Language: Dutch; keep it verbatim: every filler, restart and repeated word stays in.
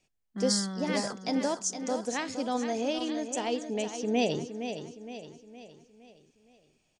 Dus mm, ja, dus, en dat, en dat, dat draag je dan de hele tijd met je mee.